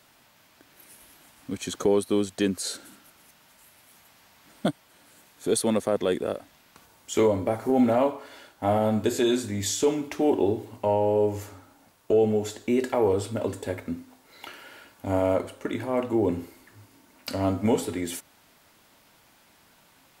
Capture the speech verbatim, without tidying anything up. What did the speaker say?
which has caused those dints. First one I've had like that. So I'm back home now, and this is the sum total of almost eight hours metal detecting. Uh, it was pretty hard going, and most of these